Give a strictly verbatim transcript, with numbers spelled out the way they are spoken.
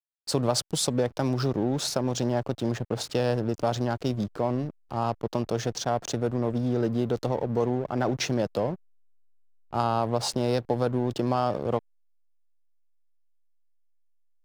jsou dva způsoby, jak tam můžu růst. Samozřejmě jako tím, že prostě vytvářím nějaký výkon a potom to, že třeba přivedu nový lidi do toho oboru a naučím je to. A vlastně je povedu těma